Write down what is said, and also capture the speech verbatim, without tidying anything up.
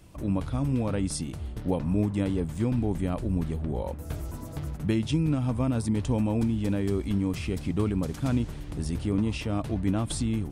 umakamu wa rais wa moja ya vyombo vya umoja huo. Beijing na Havana zimetoa maoni yanayoinyoshia kidole Marekani, zikionyesha ubinafsi